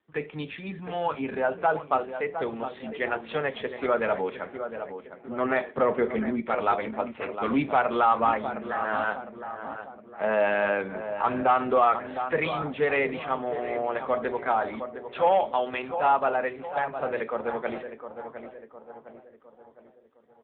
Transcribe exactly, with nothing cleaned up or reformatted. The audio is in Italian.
Tecnicismo, in realtà il falsetto è un'ossigenazione eccessiva della voce. Non è proprio che lui parlava in falsetto, lui parlava in, eh, andando a stringere, diciamo, le corde vocali. Ciò aumentava la resistenza delle corde vocali.